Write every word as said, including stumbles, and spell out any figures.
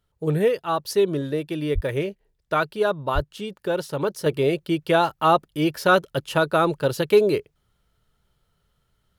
उन्हें आपसे मिलने के लिए कहें, ताकि आप बातचीत कर समझ सकें कि क्या आप एक साथ अच्छा काम कर सकेंगे.